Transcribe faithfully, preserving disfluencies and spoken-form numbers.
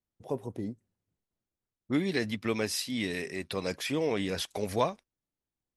propre pays. Oui, oui, la diplomatie est, est en action. Il y a ce convoi